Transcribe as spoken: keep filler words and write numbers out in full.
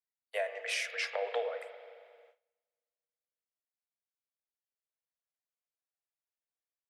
يعني مش مش موضوعي.